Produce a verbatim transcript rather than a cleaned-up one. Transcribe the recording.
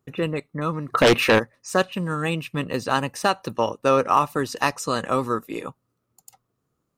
In phylogenetic nomenclature, such an arrangement is unacceptable, though it offers excellent overview.